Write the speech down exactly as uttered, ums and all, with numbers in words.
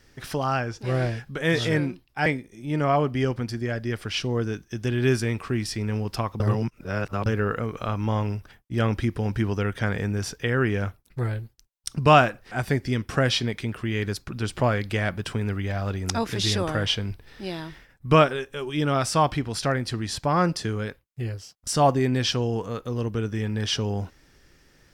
flies. Right. But, and, and I, you know, I would be open to the idea for sure that that it is increasing, and we'll talk about that later uh, among young people and people that are kind of in this area. Right. But I think the impression it can create is there's probably a gap between the reality and the, oh, for and the sure. impression. Yeah. But, you know, I saw people starting to respond to it. Yes. Saw the initial, a, a little bit of the initial